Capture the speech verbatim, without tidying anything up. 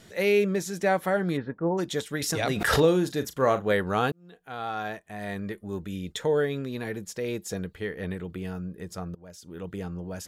A Missus Doubtfire musical. It just recently yep. closed its Broadway run, uh, and it will be touring the United States and appear. And it'll be on. It's on the west. It'll be on the West